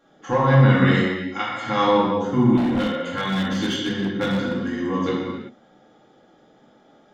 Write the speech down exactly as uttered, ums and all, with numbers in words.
Primary acalculia can exist independently of other